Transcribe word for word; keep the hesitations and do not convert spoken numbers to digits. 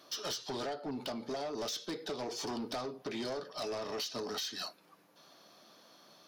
es podrà contemplar l'aspecte del frontal prior a la restauració.